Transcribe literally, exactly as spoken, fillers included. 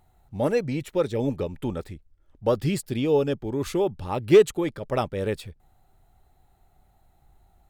મને બીચ પર જવું ગમતું નથી. બધી સ્ત્રીઓ અને પુરુષો ભાગ્યે જ કોઈ કપડાં પહેરે છે.